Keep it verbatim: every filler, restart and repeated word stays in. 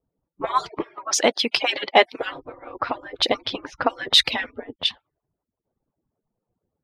Malton was educated at Marlborough College and King's College, Cambridge.